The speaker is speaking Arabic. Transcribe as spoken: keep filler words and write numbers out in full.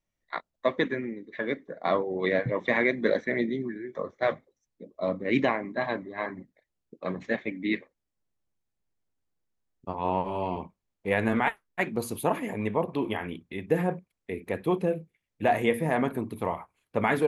أعتقد إن الحاجات، أو يعني لو في حاجات بالأسامي دي من اللي أنت قلتها، بس تبقى بعيدة عن دهب يعني، تبقى مسافة كبيرة. اه يعني انا معاك، بس بصراحه يعني برضو يعني الذهب كتوتال، لا هي فيها اماكن تتراح. طب عايز